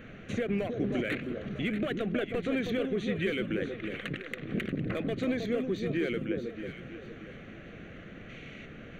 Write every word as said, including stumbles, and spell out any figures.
Все нахуй, блядь. Ебать, там, блядь, пацаны сверху сидели, блядь. Там пацаны сверху сидели, блядь.